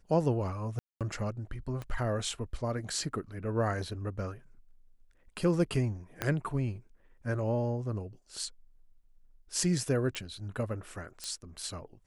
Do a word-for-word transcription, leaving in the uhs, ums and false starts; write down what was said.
All the while, the downtrodden people of Paris were plotting secretly to rise in rebellion, kill the king and queen and all the nobles, seize their riches and govern France themselves.